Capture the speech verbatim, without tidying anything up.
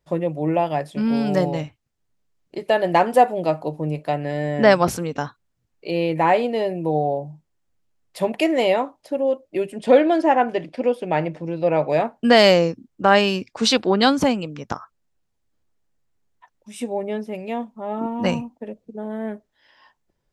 전혀 음, 몰라가지고 네네. 일단은 남자분 같고 네, 보니까는 맞습니다. 예, 나이는 뭐 젊겠네요. 트롯 요즘 젊은 사람들이 트롯을 많이 부르더라고요. 네, 나이 구십오 년생입니다. 구십오 년생요? 네. 아, 그랬구나.